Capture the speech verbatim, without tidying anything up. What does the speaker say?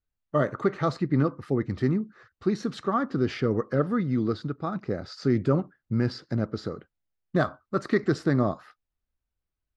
All right, a quick housekeeping note before we continue. Please subscribe to this show wherever you listen to podcasts so you don't miss an episode. Now, let's kick this thing off.